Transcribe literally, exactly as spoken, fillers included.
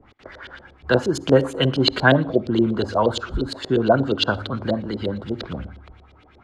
Das ist letztendlich kein Problem des Ausschusses für Landwirtschaft und ländliche Entwicklung.